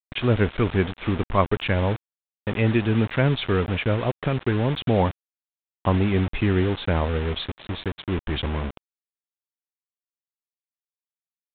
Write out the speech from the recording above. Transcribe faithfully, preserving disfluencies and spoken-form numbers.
Each letter filtered through the proper channel and ended in the transfer of Michelle upcountry once more on the imperial salary of sixty-six rupees a month.